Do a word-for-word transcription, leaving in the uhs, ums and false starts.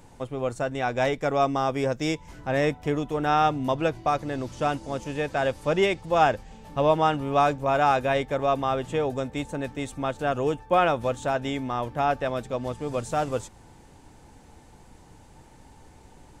કમોસમી વરસાદની આગાહી કરવામાં આવી હતી અને ખેડૂતોના મબલક પાકને નુકસાન પહોંચ્યું છે ત્યારે ફરી એકવાર હવામાન વિભાગ દ્વારા આગાહી કરવામાં આવી છે। ઓગણત્રીસ અને ત્રીસ માર્ચના રોજ પણ વરસાદી માવઠા તેમજ કમોસમી વરસાદ વરસ્યો।